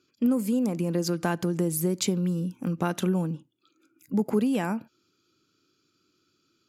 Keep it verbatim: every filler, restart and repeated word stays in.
nu vine din rezultatul de zece mii în patru luni. Bucuria